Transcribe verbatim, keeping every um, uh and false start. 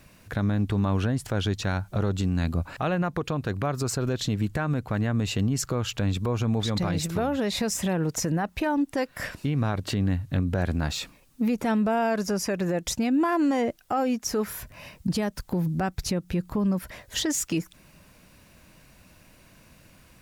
sakramentu małżeństwa, życia rodzinnego. Ale na początek bardzo serdecznie witamy, kłaniamy się nisko, szczęść Boże mówią szczęść Państwu. Szczęść Boże, siostra Lucyna Piątek i Marcin Bernaś. Witam bardzo serdecznie mamy, ojców, dziadków, babci, opiekunów, wszystkich.